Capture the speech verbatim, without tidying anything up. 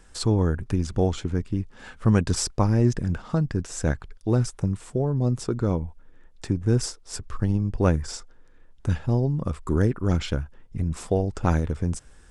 soared these Bolsheviki from a despised and hunted sect less than four months ago to this supreme place, the helm of great Russia in full tide of ins